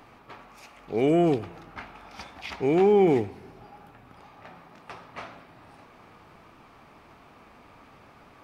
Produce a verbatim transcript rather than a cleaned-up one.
오, 오.